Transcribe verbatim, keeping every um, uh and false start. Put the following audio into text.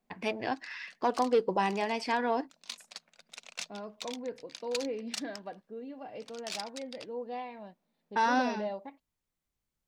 Bản thân nữa. Còn công việc của bạn dạo này sao rồi? Ờ, công việc của tôi thì vẫn cứ như vậy, tôi là giáo viên dạy yoga mà, thì cứ đều À, đều khách.